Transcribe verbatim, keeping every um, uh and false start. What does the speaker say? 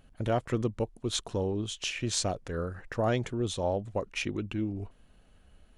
and after the book was closed she sat there, trying to resolve what she would do.